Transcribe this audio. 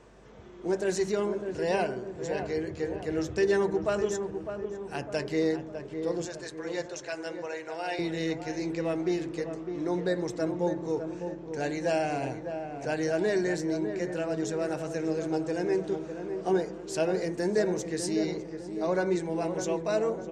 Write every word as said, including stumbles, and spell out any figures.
unha transición real, o sea, que, que, que los teñan ocupados ata que todos estes proxectos que andan por aí no aire, que din que van vir, que non vemos tampouco claridade claridade neles, nin que traballo se van a facer no desmantelamento. Home, sabe, entendemos que si ahora mismo vamos ao paro,